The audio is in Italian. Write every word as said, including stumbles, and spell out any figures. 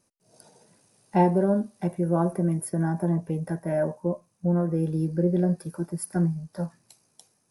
Ebron è più volte menzionata nel Pentateuco, uno dei libri dell'Antico Testamento.